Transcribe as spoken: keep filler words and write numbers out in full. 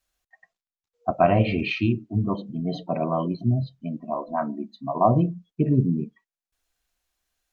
Apareix així un dels primers paral·lelismes entre els àmbits melòdic i rítmic.